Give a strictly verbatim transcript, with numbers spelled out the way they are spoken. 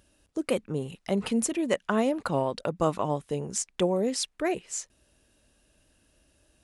Look at me and consider that I am called, above all things, Doris Brace.